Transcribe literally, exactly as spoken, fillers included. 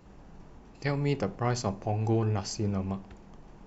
Tell Me The Price of Punggol Nasi Lemak